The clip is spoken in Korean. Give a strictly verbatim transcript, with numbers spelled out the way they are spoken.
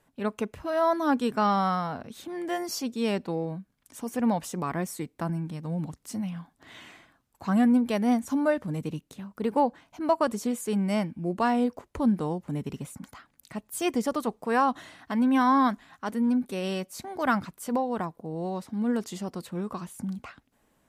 이렇게 표현하기가 힘든 시기에도 서스럼 없이 말할 수 있다는 게 너무 멋지네요. 광현님께는 선물 보내드릴게요. 그리고 햄버거 드실 수 있는 모바일 쿠폰도 보내드리겠습니다. 같이 드셔도 좋고요. 아니면 아드님께 친구랑 같이 먹으라고 선물로 주셔도 좋을 것 같습니다.